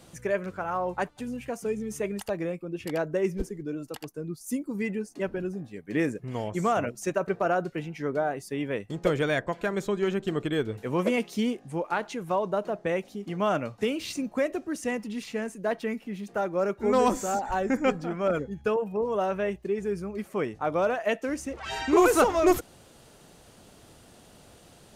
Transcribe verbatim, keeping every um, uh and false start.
se inscreve no canal, ativa as notificações e me segue no Instagram, que quando eu chegar a dez mil seguidores eu vou estar postando cinco vídeos em apenas um dia, beleza? Nossa. E, mano, você tá preparado pra gente jogar isso aí, velho? Então, Geleia, qual que é a missão de hoje aqui, meu querido? Eu vou vir aqui, vou ativar o Datapack e, mano, tem cinquenta por cento de chance da chunk que a gente tá agora começar Nossa. a explodir, mano. Então, vamos lá, velho. três, dois, um e foi. Agora é torcer. Nossa, Começou, mano. Nossa.